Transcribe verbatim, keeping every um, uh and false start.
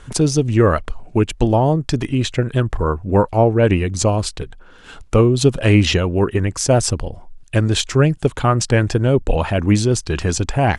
provinces of Europe, which belonged to the Eastern Emperor, were already exhausted. Those of Asia were inaccessible, and the strength of Constantinople had resisted his attack.